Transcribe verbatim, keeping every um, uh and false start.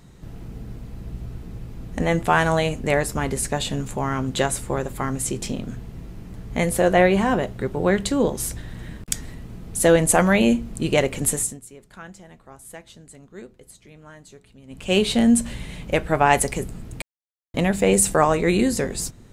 And then finally, there's my discussion forum just for the pharmacy team. And so there you have it, Group-Aware tools. So in summary, you get a consistency of content across sections and group. It streamlines your communications. It provides a interface for all your users.